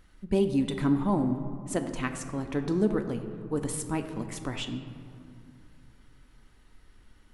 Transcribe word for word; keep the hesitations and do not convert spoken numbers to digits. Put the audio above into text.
"Beg you to come home," said the tax collector deliberately, with a spiteful expression.